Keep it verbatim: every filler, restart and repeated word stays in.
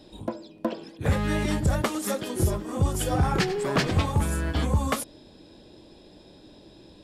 Let me introduce you to some roots, yeah.